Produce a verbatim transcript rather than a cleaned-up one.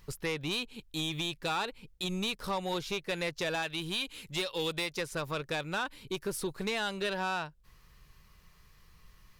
दोस्तै दी ईवी कार इन्नी खामोशी कन्नै चला दी ही जे ओह्दे च सफर करना इक सुखने आंगर हा।